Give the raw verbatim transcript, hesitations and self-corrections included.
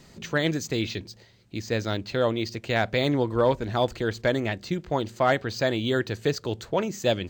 Transit stations. He says Ontario needs to cap annual growth in healthcare spending at two point five percent a year to fiscal twenty-seven.